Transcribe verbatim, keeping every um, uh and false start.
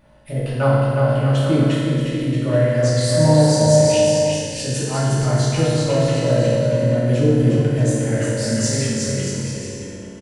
and it cannot, cannot, cannot speak, speak, speak, regarding as a small sensation, since it occupies just as large a area in my visual field as the actual sensation.